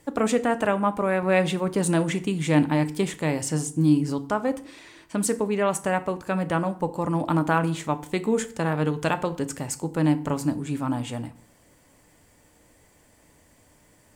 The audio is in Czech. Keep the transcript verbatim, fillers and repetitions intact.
Prožité trauma projevuje v životě zneužitých žen a jak těžké je se z nich zotavit, jsem si povídala s terapeutkami Danou Pokornou a Natálií Švab-Figuš, které vedou terapeutické skupiny pro zneužívané ženy.